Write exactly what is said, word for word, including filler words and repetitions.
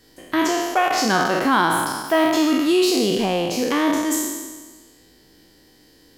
at a fraction of the cost that you would usually pay to add this